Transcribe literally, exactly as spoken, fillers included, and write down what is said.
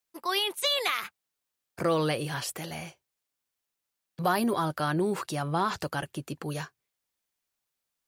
kuin sinä, Rolle ihastelee. Vainu alkaa nuuhkia vaahtokarkkitipuja.